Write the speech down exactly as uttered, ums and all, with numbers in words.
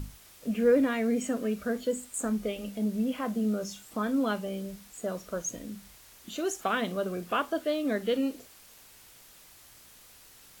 Drew and I recently purchased something, and we had the most fun-loving salesperson. She was fine, whether we bought the thing or didn't.